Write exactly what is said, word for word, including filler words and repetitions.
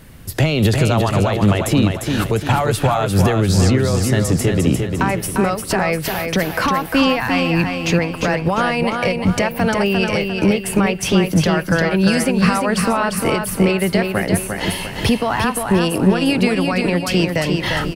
pain just because I want to whiten my teeth. With power swabs, there was zero sensitivity. I've smoked, I've drank coffee, I drink red wine. It definitely it makes my teeth darker. And using power swabs, it's made a difference. People ask me, what do you do to whiten your teeth? And